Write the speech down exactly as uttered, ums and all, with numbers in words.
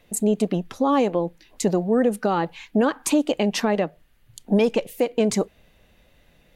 need to be pliable to the Word of God, not take it and try to make it fit into